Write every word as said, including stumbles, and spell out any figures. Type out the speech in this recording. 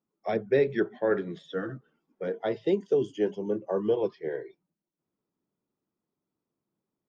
I beg your pardon, sir, but I think those gentlemen are military.